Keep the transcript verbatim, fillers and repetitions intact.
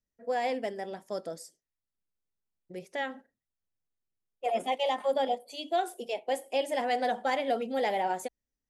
pueda él vender las fotos, ¿viste? Que le saque la foto a los chicos y que después él se las venda a los padres, lo mismo la grabación.